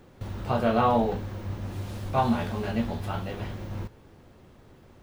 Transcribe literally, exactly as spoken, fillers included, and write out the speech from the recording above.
พอจะเล่าเป้าหมายตรงนั้นให้ผมฟังได้ไหม